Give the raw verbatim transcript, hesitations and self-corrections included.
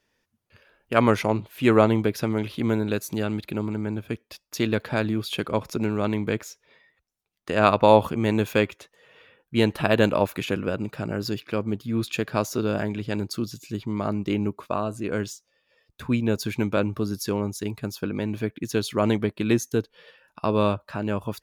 Ja, mal schauen. Vier Runningbacks haben wir eigentlich immer in den letzten Jahren mitgenommen. Im Endeffekt zählt ja Kyle Juszczyk auch zu den Runningbacks, der aber auch im Endeffekt wie ein Tight End aufgestellt werden kann. Also ich glaube, mit Juszczyk hast du da eigentlich einen zusätzlichen Mann, den du quasi als Tweener zwischen den beiden Positionen sehen kannst, weil im Endeffekt ist er als Runningback gelistet, aber kann ja auch auf